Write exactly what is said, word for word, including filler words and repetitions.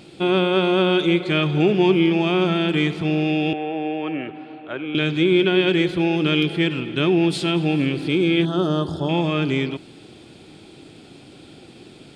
أولئك هم الوارثون الذين يرثون الفردوس هم فيها خالدون.